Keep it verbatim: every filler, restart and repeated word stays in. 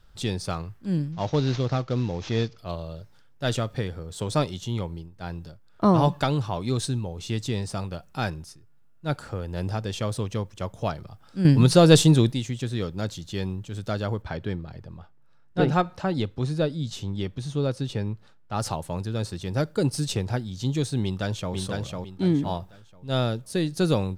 建商，嗯，啊，或者是说他跟某些呃代销配合，手上已经有名单的，哦、然后刚好又是某些建商的案子，那可能他的销售就比较快嘛。嗯，我们知道在新竹地区就是有那几间，就是大家会排队买的嘛。那他他也不是在疫情，也不是说在之前打炒房这段时间，他更之前他已经就是名单销售了，名单销名单销、嗯哦。那这这种